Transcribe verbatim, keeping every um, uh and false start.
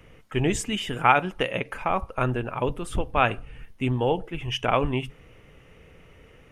Genüsslich radelte Eckhart an den Autos vorbei, die im morgendlichen Stau nicht